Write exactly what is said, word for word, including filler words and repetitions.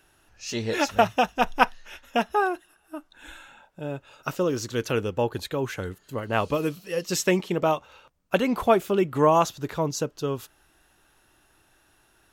She hits me. uh, I feel like this is going to turn into the Bulk and Skull show right now, but just thinking about, I didn't quite fully grasp the concept of